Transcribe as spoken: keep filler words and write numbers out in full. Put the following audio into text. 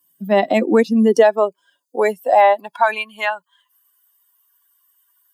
Outwitting the Devil with uh, Napoleon Hill.